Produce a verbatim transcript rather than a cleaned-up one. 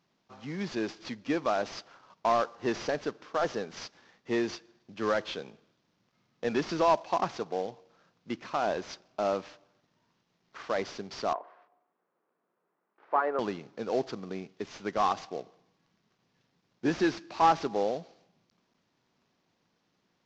uses to give us our, his sense of presence, his direction. And this is all possible because of Christ himself. Finally and ultimately, it's the gospel. This is possible